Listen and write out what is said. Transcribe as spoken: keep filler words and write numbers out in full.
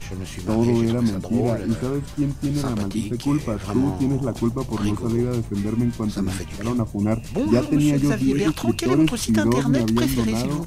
Todo era mentira, ¿y sabes quién tiene la maldita culpa? Tú tienes la culpa por no salir a defenderme en cuanto me empezaron a funar. Ya tenía yo diez suscriptores, seguidores me habían donado.